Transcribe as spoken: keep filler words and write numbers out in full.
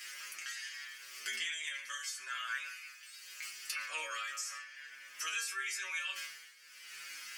Beginning in verse nine, Paul writes, "For this reason we all..."